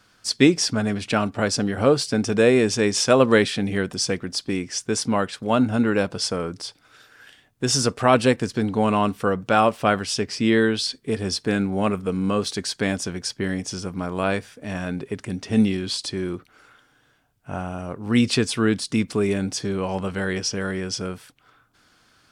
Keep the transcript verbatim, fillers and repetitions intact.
Speaks. My name is John Price. I'm your host, and today is a celebration here at the Sacred Speaks. This marks one hundred episodes. This is a project that's been going on for about five or six years. It has been one of the most expansive experiences of my life, and it continues to uh, reach its roots deeply into all the various areas of